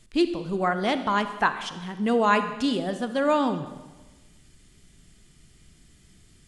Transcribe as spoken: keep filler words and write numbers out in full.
People who are led by fashion have no ideas of their own.